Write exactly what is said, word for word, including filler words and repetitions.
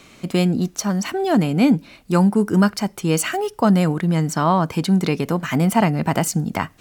된 이천삼 년에는 영국 음악 차트의 상위권에 오르면서 대중들에게도 많은 사랑을 받았습니다.